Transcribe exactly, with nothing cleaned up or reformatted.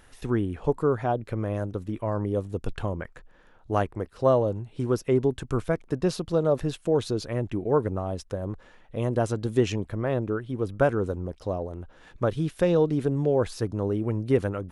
three. Hooker had command of the Army of the Potomac. Like McClellan, he was able to perfect the discipline of his forces and to organize them, and as a division commander he was better than McClellan, but he failed even more signally when given a